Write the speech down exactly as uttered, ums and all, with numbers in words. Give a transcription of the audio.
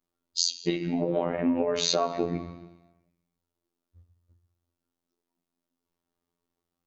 Speak more and more softly.